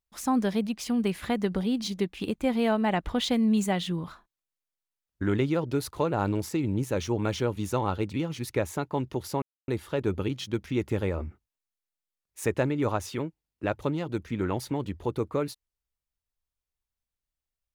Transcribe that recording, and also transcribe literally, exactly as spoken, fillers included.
pour cent de réduction des frais de bridge depuis Ethereum à la prochaine mise à jour. Le layer deux Scroll a annoncé une mise à jour majeure visant à réduire jusqu'à cinquante pour cent les frais de bridge depuis Ethereum. Cette amélioration, la première depuis le lancement du protocole,